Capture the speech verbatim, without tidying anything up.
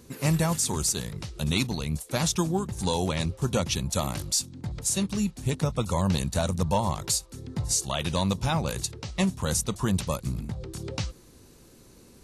and outsourcing, enabling faster workflow and production times. Simply pick up a garment out of the box, slide it on the pallet, and press the print button.